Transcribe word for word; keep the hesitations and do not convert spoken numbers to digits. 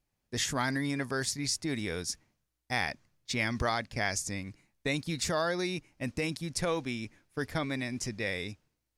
the Schreiner University Studios at Jam Broadcasting. Thank you, Charlie, and thank you, Toby, for coming in today.